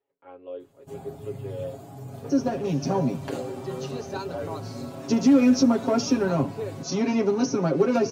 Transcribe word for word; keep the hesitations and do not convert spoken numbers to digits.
And like, I think it's such a... What does that mean? Tell me. Did you just stand across? Did you answer my question or no? So you didn't even listen to my... What did I say?